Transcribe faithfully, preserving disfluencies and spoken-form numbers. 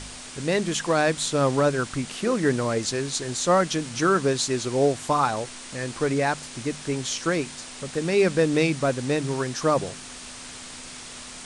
The men described some rather peculiar noises, and Sergeant Jervis is an old file and pretty apt to get things straight, but they may have been made by the men who were in trouble.